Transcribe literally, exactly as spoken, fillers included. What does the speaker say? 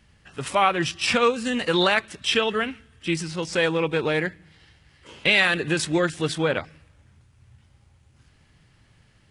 the Father's chosen, elect children, Jesus will say a little bit later, and this worthless widow.